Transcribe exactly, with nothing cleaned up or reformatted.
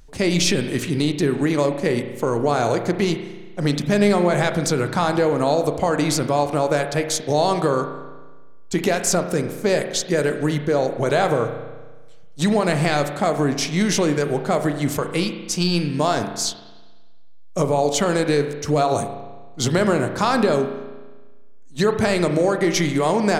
location if you need to relocate for a while. It could be, I mean, depending on what happens at a condo and all the parties involved and all that, takes longer to get something fixed, get it rebuilt, whatever. You want to have coverage usually that will cover you for eighteen months of alternative dwelling. Because remember, in a condo, you're paying a mortgage or you own that